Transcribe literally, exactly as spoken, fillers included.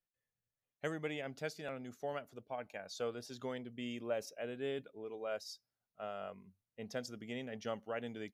Hey everybody, I'm testing out a new format for the podcast. So this is going to be less edited, a little less um, intense at the beginning. I jump right into the